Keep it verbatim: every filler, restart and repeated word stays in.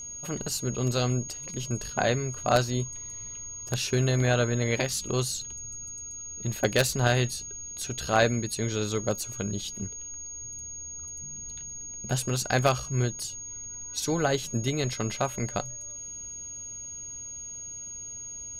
ist mit unserem täglichen Treiben quasi das Schöne mehr oder weniger restlos in Vergessenheit zu treiben, beziehungsweise sogar zu vernichten. Dass man das einfach mit so leichten Dingen schon schaffen kann.